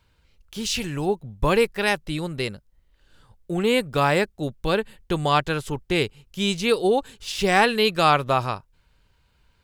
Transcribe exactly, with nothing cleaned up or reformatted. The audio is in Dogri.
किश लोक बड़े करैह्‌ती होंदे न। उ'नें गायक उप्पर टमाटर सु'ट्टे की जे ओह् शैल नेईं गा 'रदा हा।